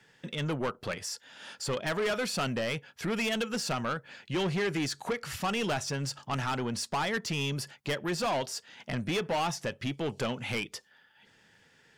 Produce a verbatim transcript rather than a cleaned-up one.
in the workplace. So every other Sunday through the end of the summer, you'll hear these quick, funny lessons on how to inspire teams, get results, and be a boss that people don't hate.